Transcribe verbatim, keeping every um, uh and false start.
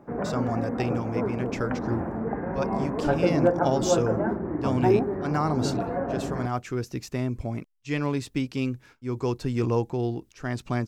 someone that they know, maybe in a church group. But you can also donate anonymously, just from an altruistic standpoint. Generally speaking, you'll go to your local transplant